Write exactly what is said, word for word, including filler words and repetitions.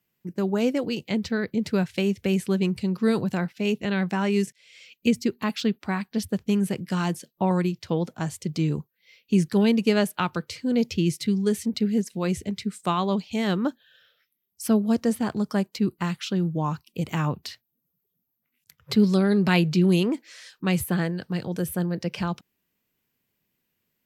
The way that we enter into a faith-based living congruent with our faith and our values is to actually practice the things that God's already told us to do. He's going to give us opportunities to listen to his voice and to follow him. So what does that look like to actually walk it out? To learn by doing. My son, my oldest son went to Cal